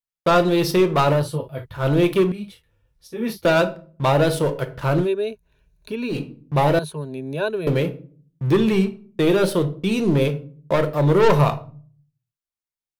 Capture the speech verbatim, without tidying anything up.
सतानवे से बारह सौ अट्ठानवे के बीच, सिविस्तान बारह सौ अट्ठानवे में, किली बारह सौ निन्यानवे में, दिल्ली तेरह सौ तीन में और अमरोहा